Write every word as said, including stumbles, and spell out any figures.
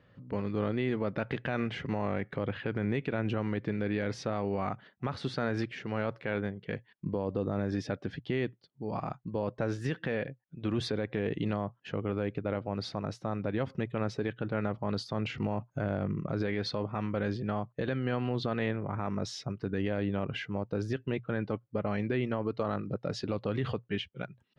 بانو دورانی و دقیقاً شما کار خیلی نیک انجام میتین در این عرصه و مخصوصا از اینکه شما یاد کردین که با دادن از این سرتیفیکیت و با تصدیق دروس را که اینا شاگردایی که در افغانستان هستن دریافت میکنن از طریق لرن افغانستان، شما از یک حساب هم بر از اینا علم میآموزانین و هم از سمت دیگه اینا رو شما تصدیق میکنین تا برای آینده اینا بتونن به تحصیلات عالی خود پیش برن.